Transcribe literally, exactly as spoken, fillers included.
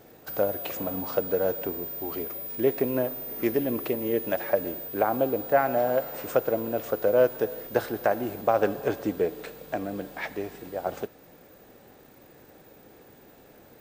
اختار كيف ما المخدرات وغيره. لكن في ظل إمكانياتنا الحالية العمل متاعنا في فترة من الفترات دخلت عليه بعض الارتباك أمام الأحداث اللي عرفت